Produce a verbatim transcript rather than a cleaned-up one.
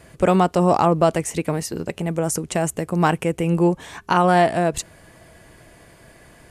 proma toho alba, tak si říkám, jestli to taky nebyla součást jako marketingu, ale